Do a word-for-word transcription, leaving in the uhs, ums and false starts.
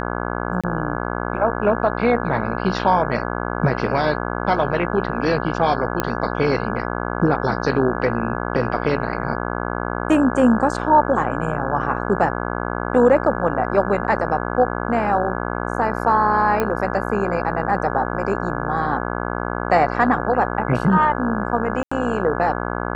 อืมแล้วแล้วประเภทหนังที่ชอบเนี่ยหมายถึงว่าถ้าเราไม่ได้พูดถึงเรื่องที่ชอบเราพูดถึงประเภทอย่างเงี้ยหลักๆจะดูเป็นเป็นประเภทไหนครับจริงๆก็ชอบหลายแนวอะค่ะคือแบบดูได้เกือบหมดแหละยกเว้นอาจจะแบบพวกแนวไซไฟหรือแฟนตาซีอะไรอันนั้นอาจจะแบบไม่ได้อินมากแต่ถ้าหนังพวกแบบแอคชั่นคอมเมดี้หรือแบบ